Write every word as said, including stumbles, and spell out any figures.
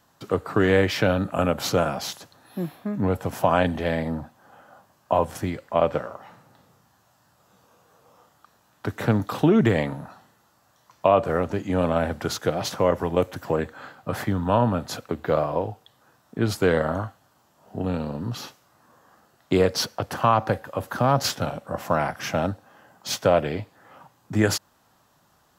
of creation unobsessed mm-hmm. with the finding of the other. The concluding other that you and I have discussed, however elliptically, a few moments ago, is there, looms. It's a topic of constant refraction, study. The